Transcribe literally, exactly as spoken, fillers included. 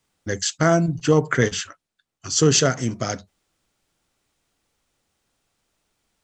and expand job creation and social impact